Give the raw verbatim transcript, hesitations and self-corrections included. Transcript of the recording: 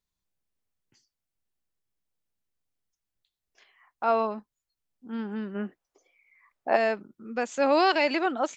اه. م- م- م. آه، بس هو غالبا